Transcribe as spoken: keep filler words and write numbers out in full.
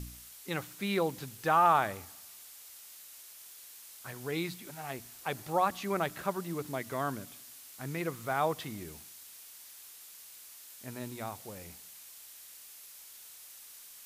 in a field to die. I raised you, and then I, I brought you and I covered you with my garment. I made a vow to you. And then Yahweh.